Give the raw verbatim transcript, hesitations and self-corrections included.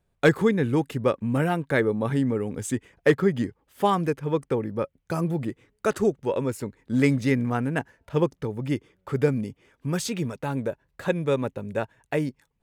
ꯑꯩꯈꯣꯏꯅ ꯂꯣꯛꯈꯤꯕ ꯃꯔꯥꯡ ꯀꯥꯏꯕ ꯃꯍꯩ-ꯃꯔꯣꯡ ꯑꯁꯤ ꯑꯩꯈꯣꯏꯒꯤ ꯐꯥꯔꯝꯗ ꯊꯕꯛ ꯇꯧꯔꯤꯕ ꯀꯥꯡꯕꯨꯒꯤ ꯀꯠꯊꯣꯛꯄ ꯑꯃꯁꯨꯡ ꯂꯤꯡꯖꯦꯜ ꯃꯥꯟꯅꯅ ꯊꯕꯛ ꯇꯧꯕꯒꯤ ꯈꯨꯗꯝꯅꯤ꯫ ꯃꯁꯤꯒꯤ ꯃꯇꯥꯡꯗ ꯈꯟꯕ ꯃꯇꯝꯗ ꯑꯩ